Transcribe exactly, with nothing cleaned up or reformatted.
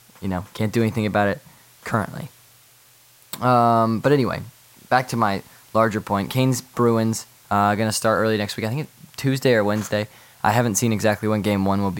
you know, can't do anything about it currently. Um, but anyway, back to my larger point. Canes Bruins uh, going to start early next week. I think it's Tuesday or Wednesday. I haven't seen exactly when game one will